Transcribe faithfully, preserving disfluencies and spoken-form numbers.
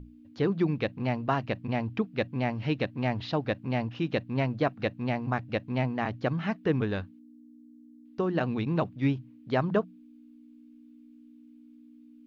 Chéo dung gạch ngang ba gạch ngang trúc gạch ngang hay gạch ngang sau gạch ngang khi gạch ngang giáp gạch ngang mạc gạch ngang na chấm html. Tôi là Nguyễn Ngọc Duy, Giám đốc.